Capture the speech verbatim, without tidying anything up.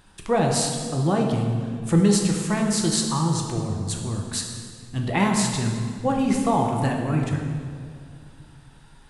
expressed a liking for Mister Francis Osborne's works and asked him what he thought of that writer.